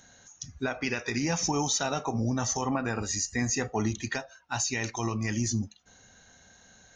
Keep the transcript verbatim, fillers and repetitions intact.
La piratería fue usada como una forma de resistencia política hacia el colonialismo.